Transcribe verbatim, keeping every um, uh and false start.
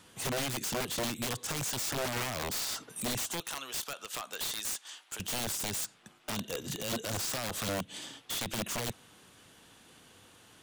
her music so much, your taste is somewhere else. You still kind of respect the fact that she's produced this herself and she's been creating